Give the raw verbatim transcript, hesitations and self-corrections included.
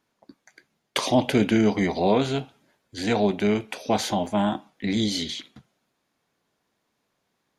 trente-deux rue Rose, zéro deux, trois cent vingt Lizy